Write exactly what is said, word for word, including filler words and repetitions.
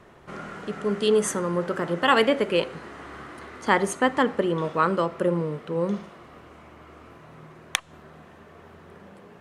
I puntini sono molto carini, però vedete che, cioè, rispetto al primo, quando ho premuto,